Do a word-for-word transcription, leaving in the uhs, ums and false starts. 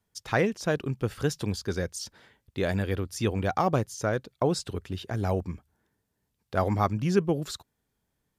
das Teilzeit- und Befristungsgesetz, die eine Reduzierung der Arbeitszeit ausdrücklich erlauben. Darum haben diese Berufsgruppen